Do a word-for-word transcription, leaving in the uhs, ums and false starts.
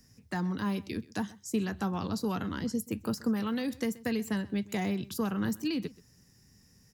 tämä mun äitiyttä sillä tavalla suoranaisesti, koska meillä on ne yhteiset pelisäännöt, mitkä ei suoranaisesti liity